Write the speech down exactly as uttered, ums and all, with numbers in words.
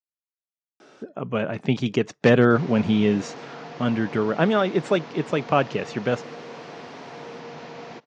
but I think he gets better when he is under duress. I mean, like, it's like it's like podcasts. Your best.